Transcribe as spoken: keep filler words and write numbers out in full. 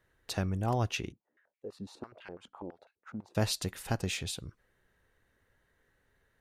terminology, this is sometimes called transvestic fetishism.